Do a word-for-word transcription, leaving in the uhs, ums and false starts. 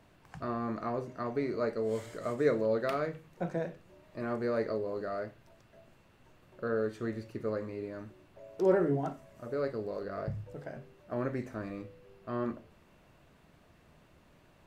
Um, I'll I'll be like a little. I'll be a little guy. Okay. And I'll be like a little guy. Or should we just keep it like medium? Whatever you want. I'll be like a little guy. Okay. I want to be tiny. Um.